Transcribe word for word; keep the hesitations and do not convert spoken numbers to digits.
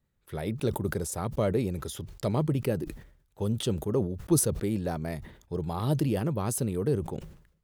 ஃப்ளைட்ல குடுக்குற சாப்பாடு எனக்கு சுத்தமா பிடிக்காது. கொஞ்சம் கூட உப்பு சப்பே இல்லாம ஒரு மாதிரியான வாசனையோட இருக்கும்.